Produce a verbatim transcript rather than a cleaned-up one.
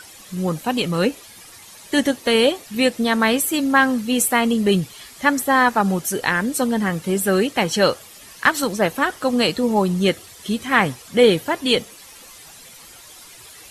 nguồn phát điện mới. Từ thực tế, việc nhà máy xi măng V S I Ninh Bình tham gia vào một dự án do Ngân hàng Thế giới tài trợ, áp dụng giải pháp công nghệ thu hồi nhiệt khí thải để phát điện